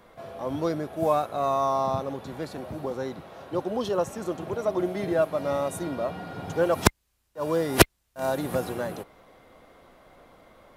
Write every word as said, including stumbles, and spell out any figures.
ambayo imekuwa uh, na motivation kubwa zaidi. Nikukumbushe last season tulipoteza goli mbili hapa na Simba, tukaenda away uh, Rivers United.